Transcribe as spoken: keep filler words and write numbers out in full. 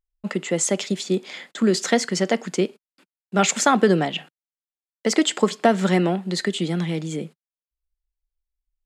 que tu as sacrifié, tout le stress que ça t'a coûté, ben je trouve ça un peu dommage. Parce que tu profites pas vraiment de ce que tu viens de réaliser.